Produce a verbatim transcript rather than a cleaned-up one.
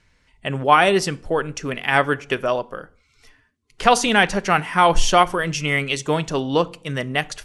and why it is important to an average developer. Kelsey and I touch on how software engineering is going to look in the next